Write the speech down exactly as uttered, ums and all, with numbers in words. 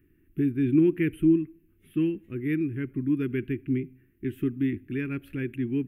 There is no capsule, so again have to do the betectomy. It should be clear up slightly, go